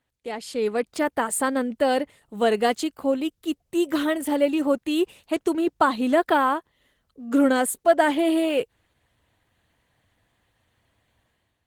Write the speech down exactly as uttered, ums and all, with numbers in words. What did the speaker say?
त्या शेवटच्या तासानंतर वर्गाची खोली किती घाण झालेली होती हे तुम्ही पाहिलं का? घृणास्पद आहे हे.